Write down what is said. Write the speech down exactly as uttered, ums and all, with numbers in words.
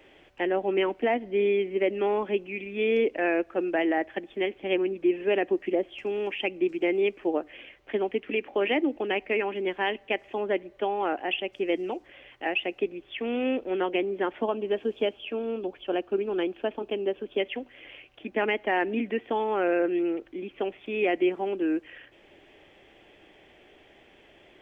Alors, on met en place des événements réguliers euh, comme bah, la traditionnelle cérémonie des vœux à la population chaque début d'année pour euh, présenter tous les projets. Donc, on accueille en général quatre cents habitants euh, à chaque événement, à chaque édition. On organise un forum des associations. Donc, sur la commune, on a une soixantaine d'associations qui permettent à mille deux cents euh, licenciés et adhérents de